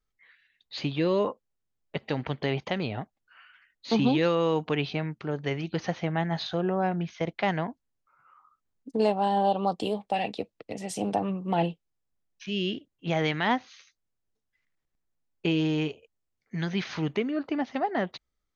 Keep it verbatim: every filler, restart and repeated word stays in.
Si yo, este es un punto de vista mío, si Ujú. yo, por ejemplo, dedico esa semana solo a mis cercanos, Le va a dar motivos para que se sientan mal. sí, y además eh, no disfruté mi última semana.